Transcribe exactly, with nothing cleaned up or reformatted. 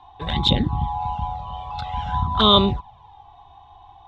prevention. Um,